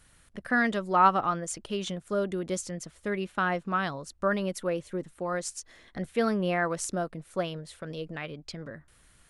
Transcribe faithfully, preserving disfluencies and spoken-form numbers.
The current of lava on this occasion flowed to a distance of thirty-five miles, burning its way through the forests and filling the air with smoke and flames from the ignited timber.